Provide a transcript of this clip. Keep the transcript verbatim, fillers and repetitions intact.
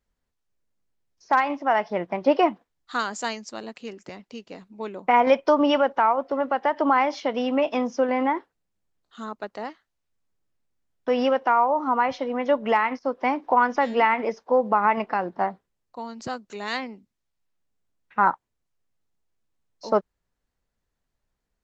Science वाला खेलते हैं, ठीक है। हाँ, साइंस वाला खेलते हैं, ठीक है, बोलो। पहले तुम ये बताओ, तुम्हें पता है तुम्हारे शरीर में इंसुलिन है? हाँ, पता है। तो ये बताओ, हमारे शरीर में जो ग्लैंड्स होते हैं, कौन सा हम्म। ग्लैंड इसको बाहर निकालता है? कौन सा ग्लैंड? हाँ। ओ,